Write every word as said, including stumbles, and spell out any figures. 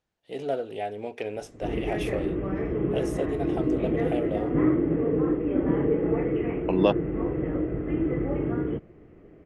إلا ال يعني ممكن الناس الدحيحة شوية، بس أدينا الحمد لله بنحاول أهو. والله.